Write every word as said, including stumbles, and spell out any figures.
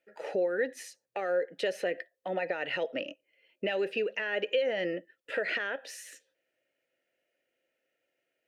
chords are just like, oh my God, help me. Now, if you add in perhaps